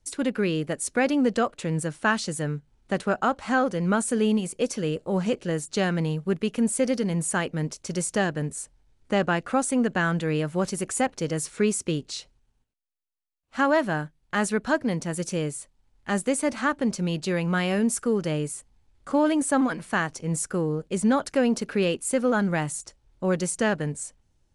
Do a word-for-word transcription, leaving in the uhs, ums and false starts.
would agree that spreading the doctrines of fascism that were upheld in Mussolini's Italy or Hitler's Germany would be considered an incitement to disturbance, thereby crossing the boundary of what is accepted as free speech. However, as repugnant as it is, as this had happened to me during my own school days, calling someone fat in school is not going to create civil unrest or a disturbance.